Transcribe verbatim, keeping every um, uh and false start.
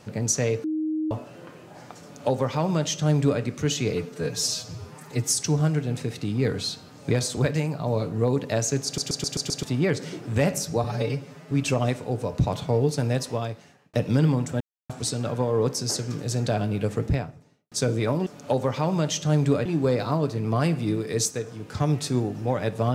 and say, over how much time do I depreciate this? It's two hundred fifty years. We are sweating our road assets to fifty years. That's why we drive over potholes, and that's why at minimum twenty-five percent of our road system is in dire need of repair. So the only over how much time do I way out, in my view, is that you come to more advanced